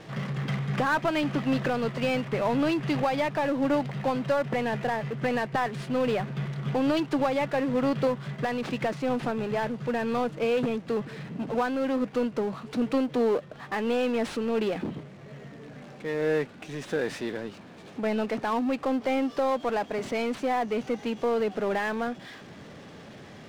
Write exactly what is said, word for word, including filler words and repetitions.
Tahaponentuk micronutriente, onuintu guayacalhuru control prenatal, prenatal, snuria. Unuintu guayacalhurutu planificación familiar, pura nos ella intu guanuru tuntu tuntu anemia, sunuria. ¿Qué quisiste decir ahí? Bueno, que estamos muy contentos por la presencia de este tipo de programa